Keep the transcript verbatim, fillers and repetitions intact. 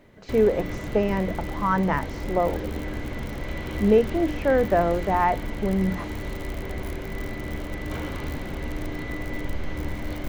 to expand upon that slowly. Making sure, though, that when you